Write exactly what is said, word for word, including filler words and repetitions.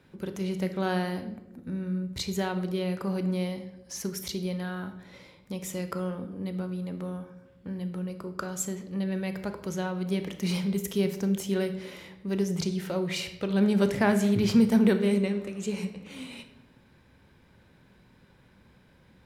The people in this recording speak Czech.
Protože takhle m, při závodě jako hodně soustředěná, nějak se jako nebaví nebo, nebo nekouká se, nevím jak pak po závodě, protože vždycky je v tom cíli o dost dřív a už podle mě odchází, když mi tam doběhnem, takže